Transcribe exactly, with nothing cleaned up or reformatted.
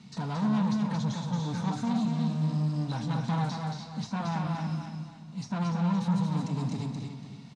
La lavada en este caso fue muy fácil, las lámparas estaban, estaban muy fácilmente identificadas.